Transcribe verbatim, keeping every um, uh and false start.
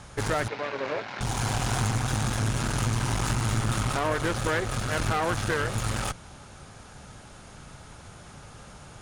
Attractive under the hood. Power disc brakes and power steering.